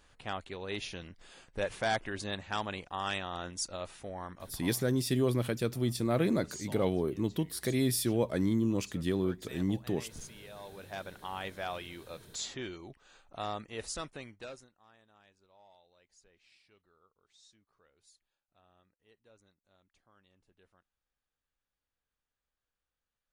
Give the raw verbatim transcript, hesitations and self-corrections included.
Если они серьезно хотят выйти на рынок игровой, ну тут, скорее всего, они немножко делают не то, что...